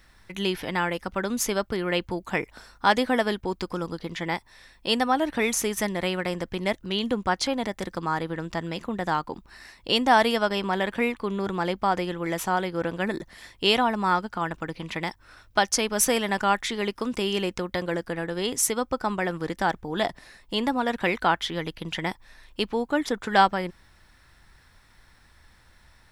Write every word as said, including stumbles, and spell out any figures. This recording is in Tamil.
லீஃப் என அழைக்கப்படும் சிவப்பு இழைப்பூக்கள் அதிகளவில் பூத்துக் குலுங்குகின்றன. இந்த மலர்கள் சீசன் நிறைவடைந்த பின்னர் மீண்டும் பச்சை நிறத்திற்கு மாறிவிடும் தன்மை கொண்டதாகும். இந்த அரிய வகை மலர்கள் குன்னூர் மலைப்பாதையில் உள்ள சாலையோரங்களில் ஏராளமாக காணப்படுகின்றன. பச்சை பசேல் என காட்சியளிக்கும் தேயிலை தோட்டங்களுக்கு நடுவே சிவப்பு கம்பளம் விரித்தாற்போல இந்த மலர்கள் காட்சியளிக்கின்றன. இப்பூக்கள் சுற்றுலா பயண